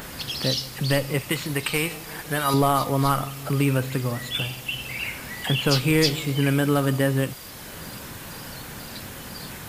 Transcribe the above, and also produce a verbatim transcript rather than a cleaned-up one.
That, that if this is the case, then Allah will not leave us to go astray. And so here she's in the middle of a desert.